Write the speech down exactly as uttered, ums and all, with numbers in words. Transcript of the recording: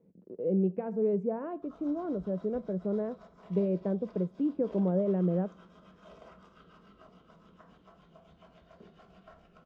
en mi caso yo decía, ay, qué chingón, o sea, si una persona de tanto prestigio como Adela me da